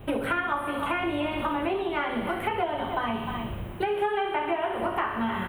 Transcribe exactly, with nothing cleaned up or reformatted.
อยู่ข้างออฟฟิศแค่นี้เองทำไมไม่มีงานหนูก็แค่เดินออกไปเล่นเครื่องเล่นแป๊บเดียวแล้วหนูก็กลับมา